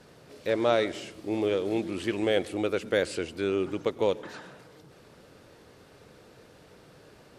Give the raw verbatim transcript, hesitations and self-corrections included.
É mais uma, um dos elementos, uma das peças de, do pacote